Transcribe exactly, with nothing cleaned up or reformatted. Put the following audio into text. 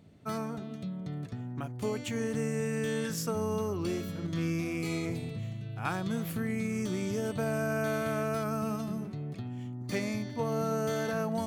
My portrait is solely for me. I move freely about, paint what I want.